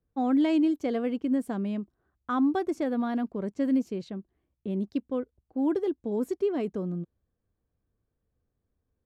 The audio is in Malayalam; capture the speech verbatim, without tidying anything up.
ഓൺലൈനിൽ ചെലവഴിക്കുന്ന സമയം അമ്പത് ശതമാനം കുറച്ചതിന് ശേഷം എനിക്കിപ്പോൾ കൂടുതൽ പോസിറ്റീവ് ആയി തോന്നുന്നു.